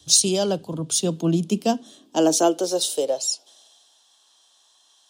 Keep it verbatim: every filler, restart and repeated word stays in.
denuncia la corrupció política a les altes esferes.